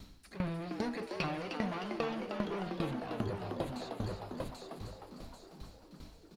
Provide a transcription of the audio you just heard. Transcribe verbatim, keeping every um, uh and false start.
Getreide, Mandeln und Rüben angebaut.